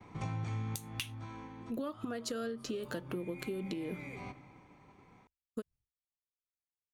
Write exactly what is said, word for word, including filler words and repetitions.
Guok machol tie ka tuko ki odiro.